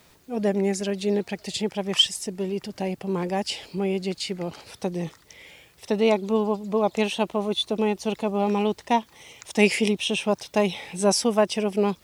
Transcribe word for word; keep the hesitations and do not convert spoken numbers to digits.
ode mnie z rodziny. Praktycznie prawie wszyscy byli tutaj pomagać. Moje dzieci, bo wtedy, wtedy jak było, była pierwsza powódź, to moja córka była malutka. W tej chwili przyszła tutaj zasuwać równo